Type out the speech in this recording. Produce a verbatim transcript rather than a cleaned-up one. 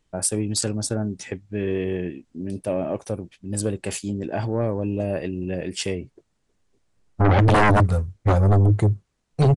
على سبيل المثال مثلا بتحب آه، انت اكتر بالنسبة للكافيين القهوة ولا ال- الشاي؟ انا بحب القهوه جدا، يعني انا ممكن